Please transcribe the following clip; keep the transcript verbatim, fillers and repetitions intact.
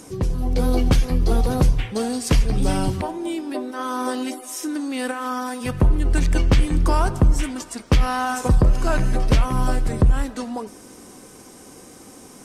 Мы скрываем, помни имена, лица, номера. Я помню только пин-код, не за мастер-класс. Походка от бедра, это я иду в магазин.